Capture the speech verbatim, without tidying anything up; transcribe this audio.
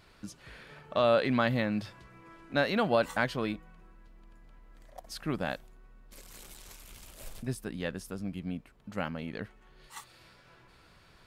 uh, in my hand. Now, you know what? Actually, screw that. This, yeah, this doesn't give me drama either.